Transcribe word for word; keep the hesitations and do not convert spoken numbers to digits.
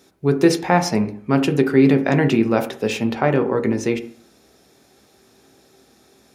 With this passing, much of the creative energy left the Shintaido organization.